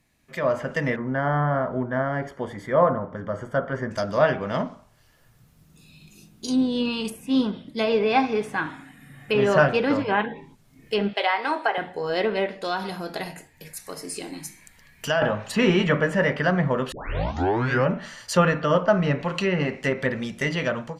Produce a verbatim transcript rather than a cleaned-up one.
Que vas a tener una, una exposición o pues vas a estar presentando algo, ¿no? Y sí, la idea es esa, pero quiero Exacto. llegar temprano para poder ver todas las otras ex- exposiciones. Claro, sí, yo pensaría que la mejor opción, sobre todo también porque te permite llegar un poquito